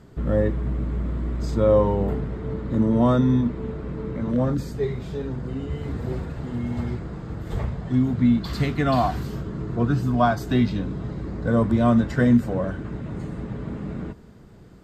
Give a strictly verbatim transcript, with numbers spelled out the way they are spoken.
right? So in one in one station we will be we will be taking off. Well, this is the last station that I'll be on the train for.